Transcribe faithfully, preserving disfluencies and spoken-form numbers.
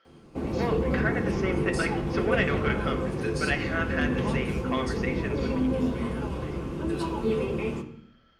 Well, kind of the same thing. Like, so one, I don't go to conferences, but I have had the same conversations with people.